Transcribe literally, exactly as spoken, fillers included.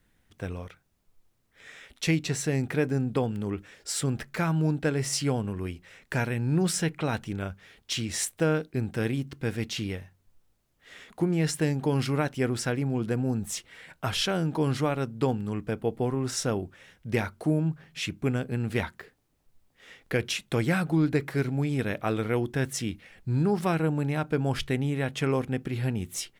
Cei ce se încred în Domnul sunt ca muntele Sionului, care nu se clatină, ci stă întărit pe vecie. Cum este înconjurat Ierusalimul de munți, așa înconjoară Domnul pe poporul său, de acum și până în veac. Căci toiagul de cârmuire al răutății nu va rămânea pe moștenirea celor neprihăniți,